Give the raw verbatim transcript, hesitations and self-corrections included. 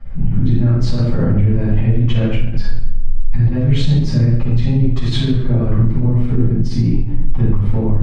who did not suffer under that heavy judgment. And ever since I have continued to serve God with more fervency than before.